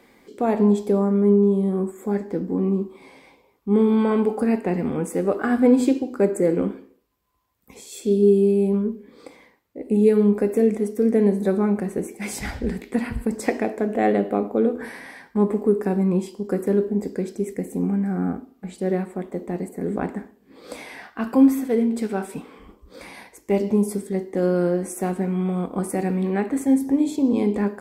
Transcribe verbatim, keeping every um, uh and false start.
Par niște oameni foarte buni. M-am bucurat tare mult. A venit și cu cățelul. Și e un cățel destul de năzdrăvan, ca să zic așa. Lătra, făcea ca toate alea pe acolo. Mă bucur că a venit și cu cățelul, pentru că știți că Simona își dorea foarte tare să-l vadă. Acum să vedem ce va fi. Sper din suflet să avem o seară minunată. Să-mi spuneți și mie dacă